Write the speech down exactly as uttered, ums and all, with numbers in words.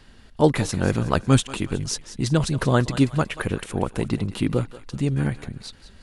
Old Casanova, like most Cubans, is not inclined to give much credit for what they did in Cuba to the Americans.